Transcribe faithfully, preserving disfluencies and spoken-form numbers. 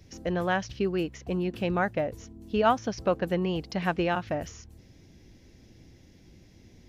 in the last few weeks in U K markets. He also spoke of the need to have the office